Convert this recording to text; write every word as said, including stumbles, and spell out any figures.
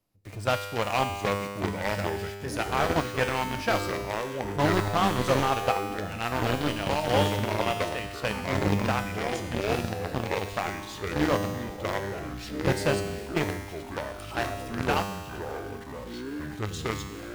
Because that's what I'm doing. What I'm doing. Is that I want to get it on the show. The only problem is I'm not a doctor, and I don't know if you know, also a lot of states say only doctors can have clinical practice. You don't know. It says if I have three doctors. That says